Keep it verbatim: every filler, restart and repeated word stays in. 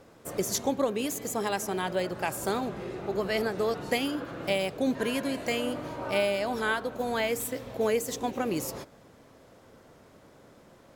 Esses compromissos que são relacionados à educação, o governador tem é, cumprido e tem é, honrado com, esse, com esses compromissos.